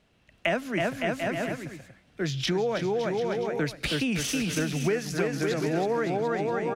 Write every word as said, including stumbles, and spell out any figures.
Everything. Everything. Everything. There's joy. There's, joy. Joy. There's peace. There's, peace. There's wisdom. There's, there's glory. glory.